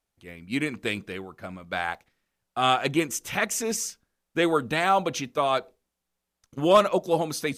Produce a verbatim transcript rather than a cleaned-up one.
game. You didn't think they were coming back. Uh, against Texas, they were down, but you thought, one, Oklahoma State's